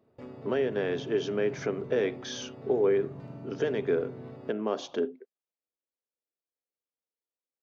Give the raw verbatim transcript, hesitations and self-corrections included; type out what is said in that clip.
Mayonnaise is made from eggs, oil, vinegar, and mustard.